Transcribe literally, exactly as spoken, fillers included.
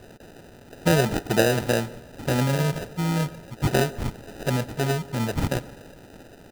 Today has